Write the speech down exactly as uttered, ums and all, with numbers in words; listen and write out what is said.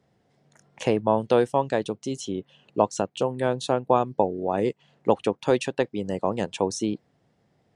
期望對方繼續支持落實中央相關部委陸續推出的便利港人措施